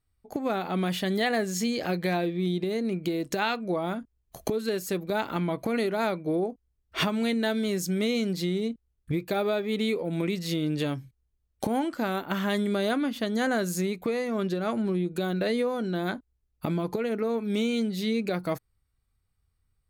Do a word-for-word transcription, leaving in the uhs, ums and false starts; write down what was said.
Ahabw'okuba amashanyarazi agabaire nigetagwa kukozesibwa amakorero ago hamwe n'amaizi maingi bikaba biri omuri Jinja. Kwonka aha nyuma y'amashanyarazi kweyongyera omu Uganda yoona amakorero maingi gakafa.